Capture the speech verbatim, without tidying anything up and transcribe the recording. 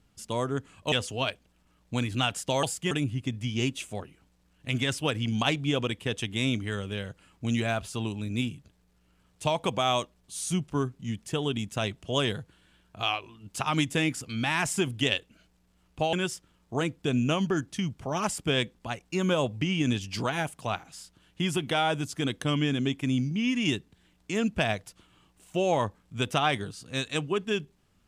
starter. Oh, guess what? When he's not starting, he could D H for you. And guess what? He might be able to catch a game here or there when you absolutely need. Talk about super utility type player. Uh, Tommy Tanks, massive get. Paul Ennis ranked the number two prospect by M L B in his draft class. He's a guy that's going to come in and make an immediate impact for the Tigers. And, and what did